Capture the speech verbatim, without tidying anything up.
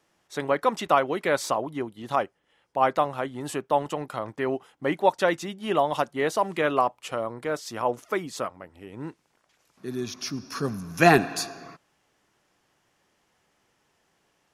成為今次大會嘅首要議題。拜登喺演說當中強調，美國制止伊朗核野心嘅立場嘅時候非常明顯。It is to prevent